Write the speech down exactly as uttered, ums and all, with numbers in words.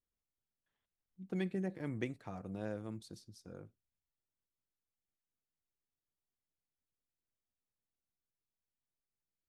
Também que ele é bem caro, né? Vamos ser sinceros.